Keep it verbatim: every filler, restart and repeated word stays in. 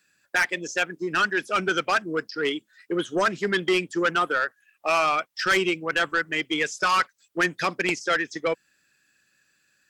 back in the seventeen hundreds under the buttonwood tree. It was one human being to another, uh, trading whatever it may be, a stock. When companies started to go